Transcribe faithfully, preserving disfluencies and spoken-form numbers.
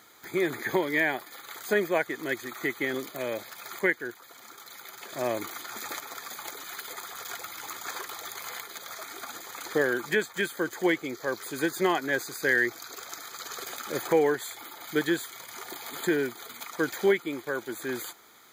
pin going out. Seems like it makes it kick in uh, quicker. Um, for just just for tweaking purposes. It's not necessary, of course, but just to for tweaking purposes.